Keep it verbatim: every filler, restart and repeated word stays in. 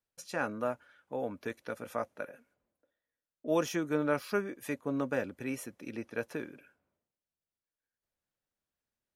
kända och omtyckta författare. År tjugohundrasju fick hon Nobelpriset i litteratur.